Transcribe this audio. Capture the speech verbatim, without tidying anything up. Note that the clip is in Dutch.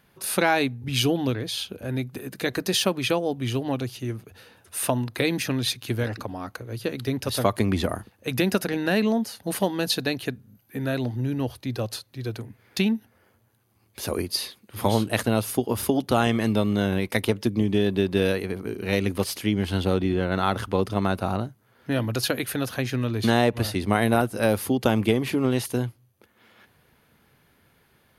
vrij bijzonder is. En ik, kijk, het is sowieso al bijzonder dat je van gamejournalistiek je werk kan maken. Weet je, ik denk dat, dat is er, fucking bizar. Ik denk dat er in Nederland, hoeveel mensen denk je in Nederland nu nog die dat, die dat doen? Tien? Zoiets. Vooral echt inderdaad fulltime. En dan, uh, kijk, je hebt natuurlijk nu de, de, de redelijk wat streamers en zo die er een aardige boterham uithalen. Ja, maar dat zou, ik vind dat geen journalist. Nee, precies. Maar, maar inderdaad, uh, fulltime gamejournalisten.